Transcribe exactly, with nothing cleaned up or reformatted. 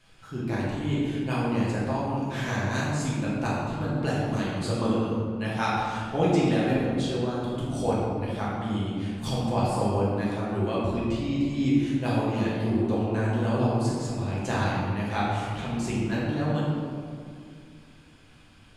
คือการที่เราเนี่ยจะต้องหาสิ่งต่างๆที่มันแปลกใหม่อยู่เสมอนะครับเพราะว่าจริงๆแล้วเนี่ยผมเชื่อว่าทุกๆคนนะครับมีคอมฟอร์ตโซนนะครับหรือว่าพื้นที่ที่เราเนี่ยอยู่ตรงนั้นแล้วเรารู้สึกสบายใจนะครับทำสิ่งนั้นแล้วมัน